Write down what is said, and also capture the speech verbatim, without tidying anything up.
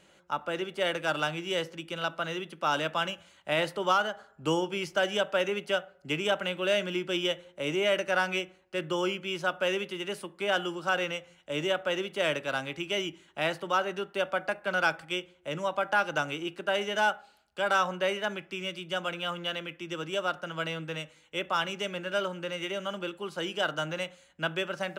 ਆਪਾਂ ਇਹਦੇ ਵਿੱਚ ਐਡ ਕਰ ਲਾਂਗੇ जी। इस तरीके नाल ਆਪਾਂ ने ਇਹਦੇ ਵਿੱਚ पा लिया पानी। इस तो बाद दो पीस ਤਾਂ जी ਆਪਾਂ ਇਹਦੇ ਵਿੱਚ ਜਿਹੜੀ ਆਪਣੇ ਕੋਲ इमली पई है ਇਹਦੇ ऐड करांगे ਤੇ दो ही पीस ਆਪਾਂ ਇਹਦੇ ਵਿੱਚ ਜਿਹੜੇ ਸੁੱਕੇ आलू ਵਿਖਾ ਰਹੇ ਨੇ ਇਹਦੇ ਆਪਾਂ ਇਹਦੇ ਵਿੱਚ ऐड करांगे। ठीक है जी। इस तो बाद ਇਹਦੇ ਉੱਤੇ ਆਪਾਂ ਢੱਕਣ ਰੱਖ ਕੇ ਇਹਨੂੰ ਆਪਾਂ ਢੱਕ ਦਾਂਗੇ। ਇੱਕ ਤਾਂ ਇਹ ਜਿਹੜਾ ਘੜਾ ਹੁੰਦਾ ਜਿਹੜਾ ਮਿੱਟੀ ਦੀਆਂ ਚੀਜ਼ਾਂ ਬਣੀਆਂ ਹੋਈਆਂ ਨੇ, ਮਿੱਟੀ ਦੇ ਵਧੀਆ ਬਰਤਨ ਬਣੇ ਹੁੰਦੇ ਨੇ, ਇਹ ਪਾਣੀ ਦੇ ਮਿਨਰਲ ਹੁੰਦੇ ਨੇ ਜਿਹੜੇ ਉਹਨਾਂ ਨੂੰ ਬਿਲਕੁਲ ਸਹੀ ਕਰ ਦਿੰਦੇ ਨੇ। ਨੱਬੇ ਪਰਸੈਂਟ